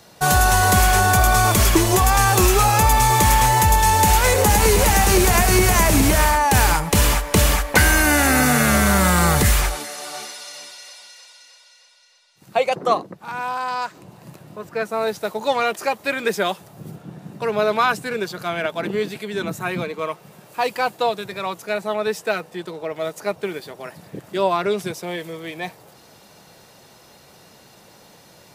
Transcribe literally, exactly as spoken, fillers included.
はいカット。あーお疲れ様でした。ここまだ使ってるんでしょ。これまだ回してるんでしょカメラ。これミュージックビデオの最後にこの「はいカット」って言ってから「お疲れ様でした」っていうとここれまだ使ってるでしょ。これようあるんすよそういう エムブイ ね。